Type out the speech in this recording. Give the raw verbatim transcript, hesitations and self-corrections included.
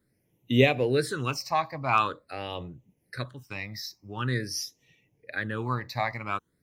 Yeah, but listen, let's talk about um, a couple things. One is, I know we're talking about